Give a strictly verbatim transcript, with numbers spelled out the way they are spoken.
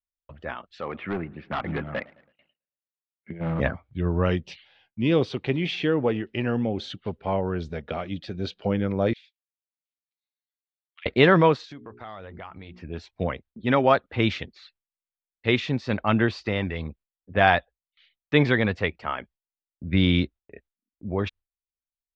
down. So it's really just not a good yeah. thing. Yeah, yeah, you're right. Neil, so can you share what your innermost superpower is that got you to this point in life? My innermost superpower that got me to this point. You know what? Patience. Patience and understanding that things are going to take time. The we're